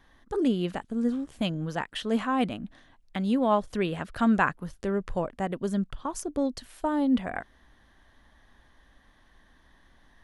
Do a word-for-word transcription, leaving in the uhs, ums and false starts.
believe that the little thing was actually hiding, and you all three have come back with the report that it was impossible to find her.